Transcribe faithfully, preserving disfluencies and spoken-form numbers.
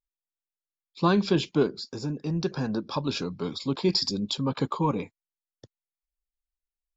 Flying Fish Books is an independent publisher of books located in Tumacacori.